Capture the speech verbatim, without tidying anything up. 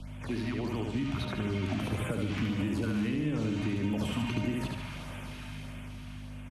Plaisir aujourd'hui parce que je fais ça depuis des années, des morceaux qui